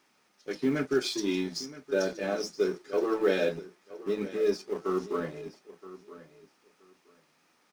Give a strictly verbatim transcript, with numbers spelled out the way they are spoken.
A human perceives that as the color red in his or her brain.